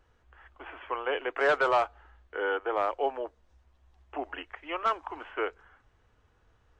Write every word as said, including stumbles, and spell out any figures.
cum să spun, le, le preia de la, de la omul public. Eu n-am cum să